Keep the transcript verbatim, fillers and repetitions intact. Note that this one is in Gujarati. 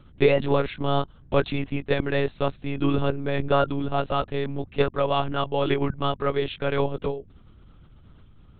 તે જ વર્ષમાં પછીથી તેમણે સસ્તી દુલ્હન મહેંગા દુલ્હા સાથે મુખ્ય પ્રવાહના બોલિવૂડમાં પ્રવેશ કર્યો હતો.